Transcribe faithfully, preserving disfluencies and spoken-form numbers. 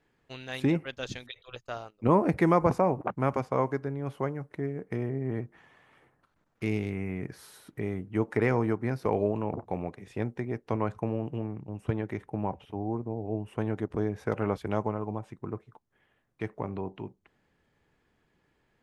una Sí, interpretación que tú le estás dando. no, es que me ha pasado, me ha pasado que he tenido sueños que eh, eh, s- eh, yo creo, yo pienso, o uno como que siente que esto no es como un, un- un sueño que es como absurdo, o un sueño que puede ser relacionado con algo más psicológico, que es cuando tú